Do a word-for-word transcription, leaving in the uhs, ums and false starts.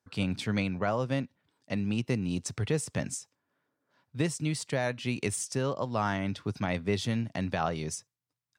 working to remain relevant and meet the needs of participants. This new strategy is still aligned with my vision and values.